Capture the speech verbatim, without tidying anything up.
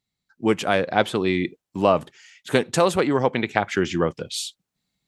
which I absolutely loved. So tell us what you were hoping to capture as you wrote this.